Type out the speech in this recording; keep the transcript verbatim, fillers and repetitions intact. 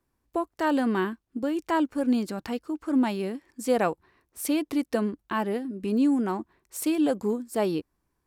पकतालमआ बै तालफोरनि जथायखौ फोरमायो जेराव से धृतम आरो बिनि उनाव से लघु जायो।